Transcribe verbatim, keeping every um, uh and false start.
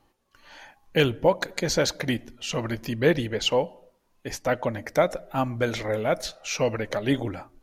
El poc que s'ha escrit sobre Tiberi Bessó està connectat amb els relats sobre Calígula.